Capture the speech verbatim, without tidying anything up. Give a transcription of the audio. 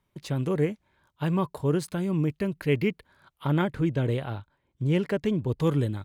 ᱪᱟᱸᱫᱚ ᱨᱮ ᱟᱭᱢᱟ ᱠᱷᱚᱨᱚᱪ ᱛᱟᱭᱚᱢ ᱢᱤᱫᱴᱟᱝ ᱠᱨᱮᱰᱤᱴ ᱟᱱᱟᱴ ᱦᱩᱭ ᱫᱟᱲᱮᱭᱟᱜᱼᱟ ᱧᱮᱞ ᱠᱟᱛᱮᱧ ᱵᱚᱛᱚᱨ ᱞᱮᱱᱟ ᱾